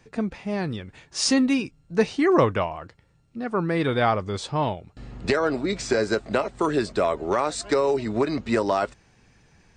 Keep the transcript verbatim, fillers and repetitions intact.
companion, Cindy, the hero dog, never made it out of this home. Darren Weeks says if not for his dog Roscoe, he wouldn't be alive.